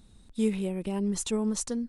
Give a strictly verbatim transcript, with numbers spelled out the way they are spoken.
You here again, Mister Ormiston?